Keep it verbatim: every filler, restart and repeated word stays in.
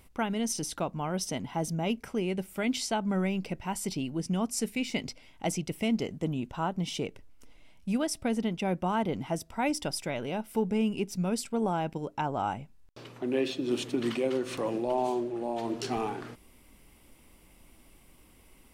Prime Minister Scott Morrison has made clear the French submarine capacity was not sufficient as he defended the new partnership. U S President Joe Biden has praised Australia for being its most reliable ally. Our nations have stood together for a long, long time.